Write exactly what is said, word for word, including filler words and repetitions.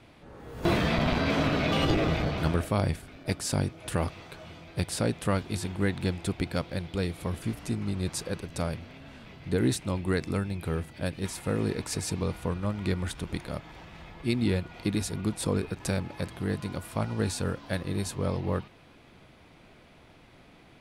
Number five. Excite Truck. Excite Truck is a great game to pick up and play for fifteen minutes at a time. There is no great learning curve and it's fairly accessible for non-gamers to pick up. In the end, it is a good solid attempt at creating a fun racer and it is well worth